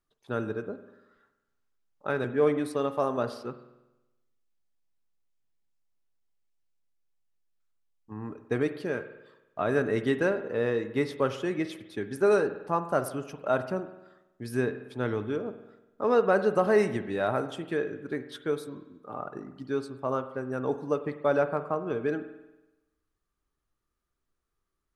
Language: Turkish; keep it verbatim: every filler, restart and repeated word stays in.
Finallere de. Aynen bir on gün sonra falan başlıyor. Hmm, demek ki aynen Ege'de e, geç başlıyor, geç bitiyor. Bizde de tam tersi böyle çok erken vize final oluyor. Ama bence daha iyi gibi ya. Hani çünkü direkt çıkıyorsun, aa, gidiyorsun falan filan. Yani okulla pek bir alakan kalmıyor. Benim